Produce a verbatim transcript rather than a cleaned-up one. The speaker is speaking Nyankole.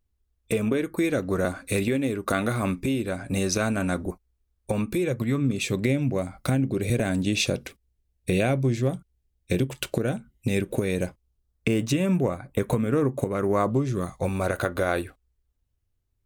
Embwa erikwiragura eriyo neirukanga aha mupiira nezaana nagwo. Omupiira guri omu maisho g'embwa kandi guriho erangi ishatu: eya bujwa, erikutukura n'erikwera. Egi embwa ekomire orukoba rwa bujwa omu maraka gaayo.